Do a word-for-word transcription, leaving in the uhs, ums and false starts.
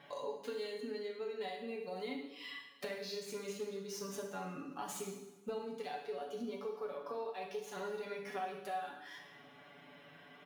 úplne sme neboli na jednej vlne, takže si myslím, že by som sa tam asi veľmi trápila tých niekoľko rokov, aj keď samozrejme kvalita